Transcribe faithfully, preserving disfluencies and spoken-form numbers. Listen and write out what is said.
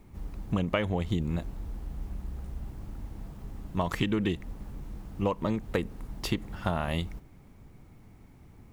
เหมือนไปหัวหินน่ะหมอคิดดูดิรถมันติดชิบหาย